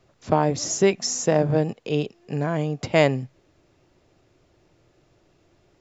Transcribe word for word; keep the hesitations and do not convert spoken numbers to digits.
five, six, seven, eight, nine, ten.